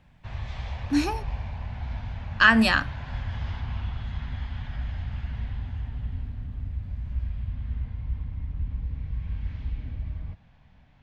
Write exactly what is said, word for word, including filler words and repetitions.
아니야.